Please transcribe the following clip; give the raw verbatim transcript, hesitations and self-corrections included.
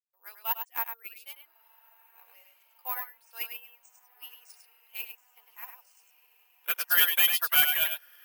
robust operation uh, with corn, soybeans, wheat, pigs, and cows. That's great. Thanks, Rebecca.